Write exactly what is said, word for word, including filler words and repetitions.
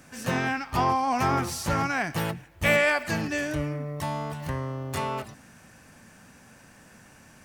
And on a sunny afternoon.